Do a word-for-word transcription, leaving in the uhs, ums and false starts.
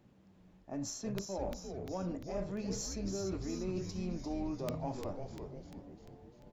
And Singapore won every single relay team gold on offer.